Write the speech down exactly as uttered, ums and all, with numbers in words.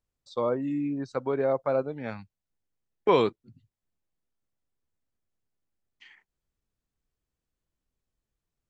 Só ir saborear a parada mesmo. Pô,